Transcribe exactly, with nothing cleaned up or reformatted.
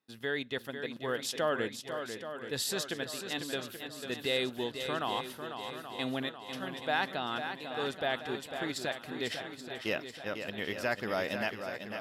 is very different very than different where it started. started. started. The system at the end of the day will turn off, and when it turns back on, it goes back to its preset conditions. Yeah, yep. and you're exactly right. And that